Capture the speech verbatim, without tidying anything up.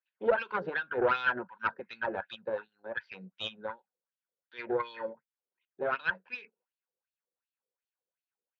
Igual lo consideran peruano, por más que tenga la pinta de un argentino, pero la verdad es que